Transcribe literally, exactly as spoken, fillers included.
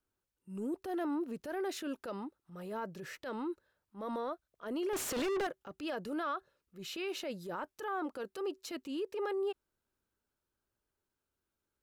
नूतनं वितरणशुल्कं मया दृष्टम्, मम अनिलसिलिण्डर् अपि अधुना विशेषयात्रां कर्तुम् इच्छति इति मन्ये।